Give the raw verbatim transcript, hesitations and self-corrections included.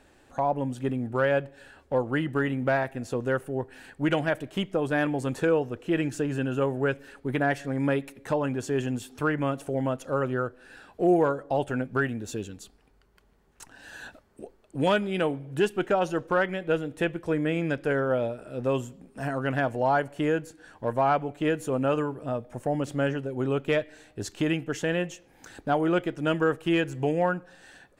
problems getting bred or rebreeding back, and so therefore we don't have to keep those animals until the kidding season is over with. We can actually make culling decisions three months, four months earlier, or alternate breeding decisions. One, you know, just because they're pregnant doesn't typically mean that they're uh, those are going to have live kids or viable kids. So another uh, performance measure that we look at is kidding percentage. Now we look at the number of kids born.